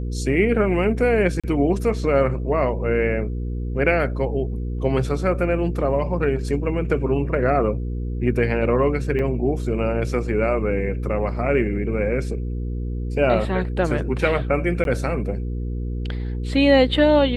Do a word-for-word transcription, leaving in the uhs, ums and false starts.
Sí, realmente, si tú gustas, wow, eh, mira, co- comenzaste a tener un trabajo re- simplemente por un regalo y te generó lo que sería un gusto y una necesidad de trabajar y vivir de eso. O sea, se se escucha Exactamente. bastante interesante. Sí, de hecho,